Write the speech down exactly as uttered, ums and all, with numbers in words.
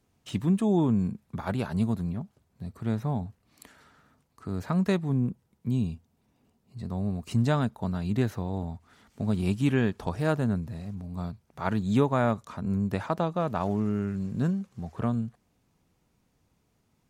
기분 좋은 말이 아니거든요. 네, 그래서 그 상대분이 이제 너무 뭐 긴장했거나 이래서 뭔가 얘기를 더 해야 되는데 뭔가 말을 이어가야 가는데 하다가 나오는 뭐 그런